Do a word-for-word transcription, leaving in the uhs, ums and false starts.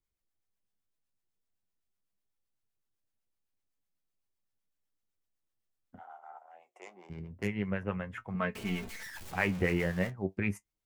Ah, entendi, entendi mais ou menos como é que a ideia, né, o princípio